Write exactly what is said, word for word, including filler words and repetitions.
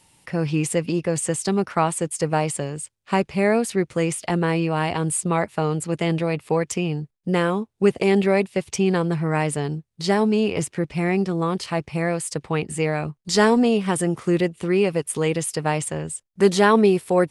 cohesive ecosystem across its devices. Hyperos replaced M I U I on smartphones with Android fourteen. Now, with Android fifteen on the horizon, Xiaomi is preparing to launch Hyperos two point oh. Xiaomi has included three of its latest devices: the Xiaomi four